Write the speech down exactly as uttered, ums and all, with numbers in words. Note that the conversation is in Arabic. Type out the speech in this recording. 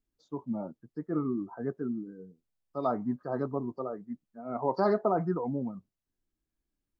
السخنه تفتكر الحاجات اللي طالعه جديد؟ في حاجات برضه طالعه جديد يعني، هو في حاجات طالعه جديد عموما.